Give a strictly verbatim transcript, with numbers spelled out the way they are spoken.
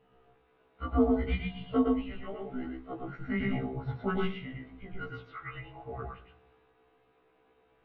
Ability of the field was questioned in the Supreme Court.